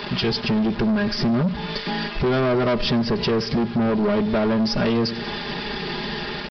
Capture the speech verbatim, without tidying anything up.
just change it to maximum. You have other options such as sleep mode, white balance, I S